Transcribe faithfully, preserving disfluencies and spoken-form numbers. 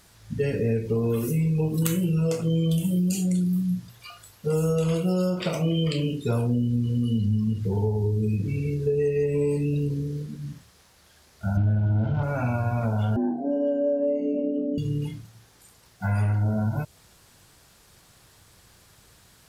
để tôi một nước ở trong chồng tôi đi lên. À, à, à.